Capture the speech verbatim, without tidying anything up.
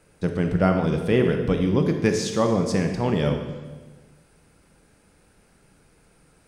They've been predominantly the favorite, but you look at this struggle in San Antonio,